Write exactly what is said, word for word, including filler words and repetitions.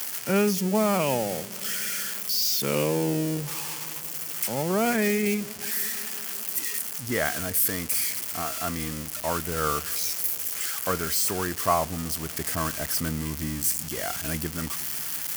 as well. So, all right. Yeah, and I think, uh, I mean, are there are there story problems with the current X-Men movies? Yeah, and I give them